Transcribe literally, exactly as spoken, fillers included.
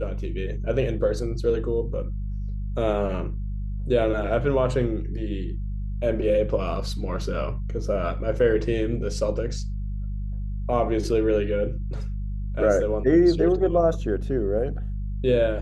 on T V. I think in person it's really cool, but um, yeah, no, I've been watching the N B A playoffs more so because uh, my favorite team, the Celtics, obviously really good. Right. They, they, they were good last year too, right? Yeah.